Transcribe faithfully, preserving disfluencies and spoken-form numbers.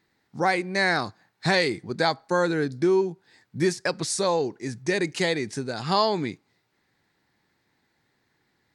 right now. Hey, without further ado, this episode is dedicated to the homie